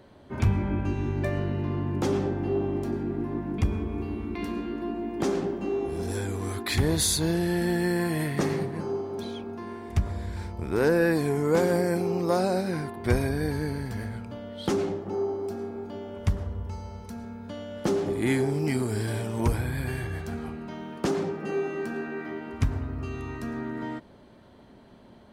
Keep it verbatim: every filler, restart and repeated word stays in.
There were kisses, they rang like bells. You knew it well.